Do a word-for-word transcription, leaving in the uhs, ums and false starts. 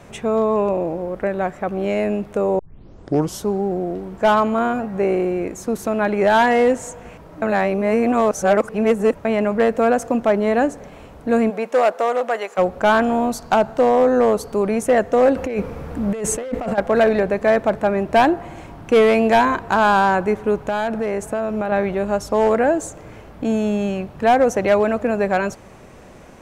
Mucho relajamiento por su gama de sus tonalidades. En nombre de todas las compañeras, los invito a todos los vallecaucanos, a todos los turistas, a todo el que desee pasar por la biblioteca departamental, que venga a disfrutar de estas maravillosas obras y claro, sería bueno que nos dejaran